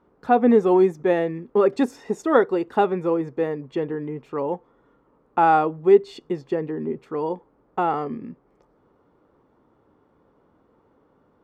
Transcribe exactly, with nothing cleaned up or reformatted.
Coven has always been, well, like just historically, Coven's always been gender neutral. Uh, Witch is gender neutral. Um,